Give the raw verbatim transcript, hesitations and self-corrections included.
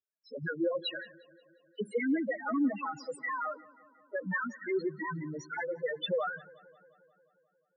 said her realtor. The family that owned the house was out, but Mouse greeted them and was part of their tour.